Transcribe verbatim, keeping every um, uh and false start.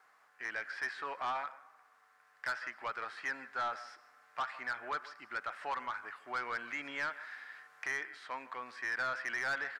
el acceso a casi cuatrocientas páginas web y plataformas de juego en línea que son consideradas ilegales